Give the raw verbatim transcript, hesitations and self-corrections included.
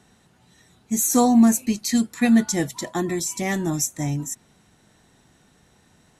His soul must be too primitive to understand those things.